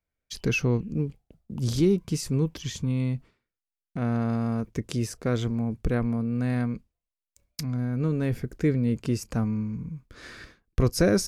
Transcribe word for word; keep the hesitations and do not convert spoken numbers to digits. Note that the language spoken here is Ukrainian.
чи те, що ну, є якісь внутрішні е, такі, скажімо, прямо не, е, ну, неефективні якісь там процеси,